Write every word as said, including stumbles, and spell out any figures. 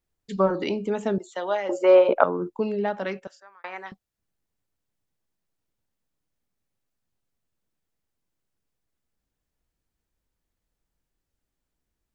برضه أنتِ مثلًا بتسوّيها إزاي أو يكون لها طريقة تسوية معيّنة؟